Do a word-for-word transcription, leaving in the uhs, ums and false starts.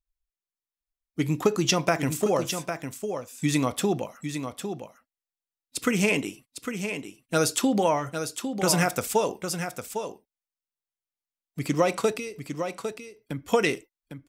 We can quickly jump back and forth, jump back and forth using our toolbar, using our toolbar. It's pretty handy. It's pretty handy. Now this toolbar, now this toolbar doesn't have to float, doesn't have to float. We could right click it, we could right click it and put it and